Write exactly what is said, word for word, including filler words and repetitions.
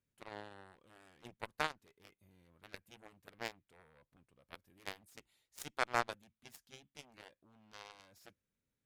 eh, importante e eh, relativo intervento appunto da parte di Renzi, si parlava di peacekeeping, un uh, settore